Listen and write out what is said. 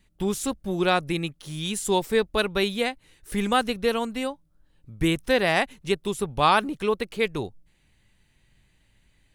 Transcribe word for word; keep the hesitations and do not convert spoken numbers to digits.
तुस पूरा दिन की सोफे पर बेहियै फिल्मां दिखदे रौंह्‌दे ओ? बेह्‌तर ऐ जे तुस बाह्‌र निकलो ते खेढो!